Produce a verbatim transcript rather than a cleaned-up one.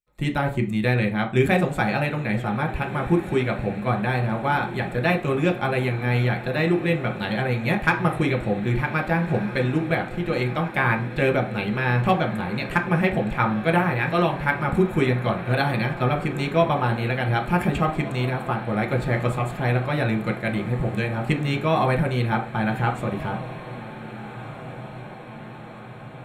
ที่ใต้คลิปนี้ได้เลยครับหรือใครสงสัยอะไรตรงไหนสามารถทักมาพูดคุยกับผมก่อนได้นะว่าอยากจะได้ตัวเลือกอะไรยังไงอยากจะได้ลูกเล่นแบบไหนอะไรอย่างเงี้ยทักมาคุยกับผมหรือทักมาจ้างผมเป็นรูปแบบที่ตัวเองต้องการเจอแบบไหนมาชอบแบบไหนเนี่ยทักมาให้ผมทำก็ได้นะก็ลองทักมาพูดคุยกันก่อนก็ได้นะสำหรับคลิปนี้ก็ประมาณนี้แล้วกันครับถ้าใครชอบคลิปนี้นะฝากกดไลค์กดแชร์กด ซับสไครบ์ แล้วก็อย่าลืมกดกระดิ่งให้ผมด้วยนะครับคลิปนี้ก็เอาไว้เท่านี้ครับไปแล้วครับสวัสดีครับ